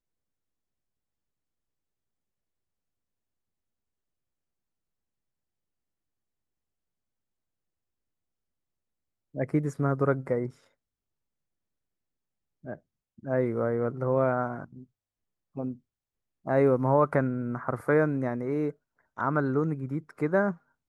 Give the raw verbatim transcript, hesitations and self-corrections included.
اكيد اسمها دورك جاي. أ- ايوه ايوه اللي هو من... ايوه، ما هو كان حرفيا يعني ايه، عمل لون جديد كده.